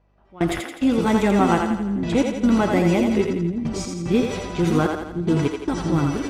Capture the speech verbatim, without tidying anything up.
Кубанычка жыйылган жамаат жер маданият бөлүмүнүн исинде жырлар дөөлөтүн кубандырып